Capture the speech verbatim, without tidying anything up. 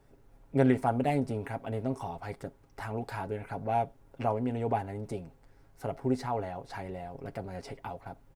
เงินรีฟันไม่ได้จริงๆครับอันนี้ต้องขออภัยกับทางลูกค้าด้วยนะครับว่าเราไม่มีนโยบายนั้นจริงๆสำหรับผู้ที่เช่าแล้วใช้แล้วและกำลังจะเช็คเอาท์ครับ